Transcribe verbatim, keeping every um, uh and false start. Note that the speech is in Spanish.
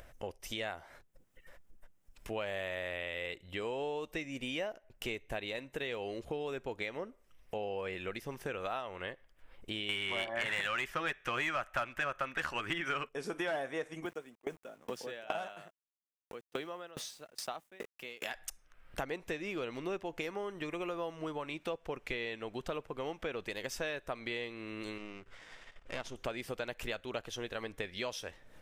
Hostia. Pues yo te diría que estaría entre o un juego de Pokémon o el Horizon Zero Dawn, ¿eh? Y pues... en el Horizon estoy bastante, bastante jodido. Eso te iba a decir, cincuenta cincuenta, ¿no? O sea, pues estoy más o menos safe, que... También te digo, en el mundo de Pokémon yo creo que lo vemos muy bonitos porque nos gustan los Pokémon, pero tiene que ser también asustadizo tener criaturas que son literalmente dioses.